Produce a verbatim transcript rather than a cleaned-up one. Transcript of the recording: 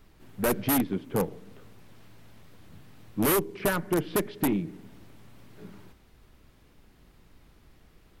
that Jesus told. Luke chapter sixteen.